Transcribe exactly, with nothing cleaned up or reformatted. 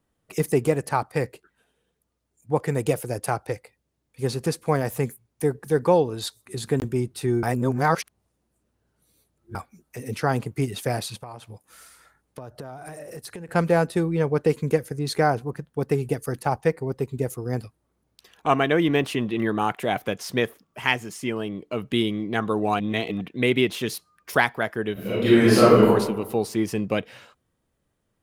if they get a top pick, what can they get for that top pick? Because at this point, I think their their goal is is going to be to I know Marsh, no, and, and try and compete as fast as possible. But uh, it's going to come down to, you know, what they can get for these guys, what could, what they can get for a top pick or what they can get for Randall. Um, I know you mentioned in your mock draft that Smith has a ceiling of being number one, and maybe it's just track record of doing this over the course of a full season. But